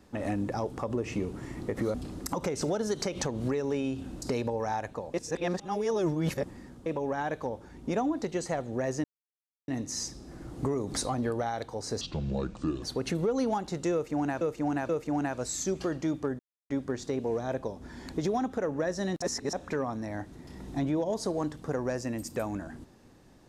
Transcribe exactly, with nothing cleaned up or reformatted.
and out-publish you if you. Okay, so what does it take to really stable radical? It's no really stable radical. You don't want to just have resonance groups on your radical system like this. What you really want to do if you want to have if you want to have if you want to have a super duper duper stable radical is you want to put a resonance acceptor on there, and you also want to put a resonance donor.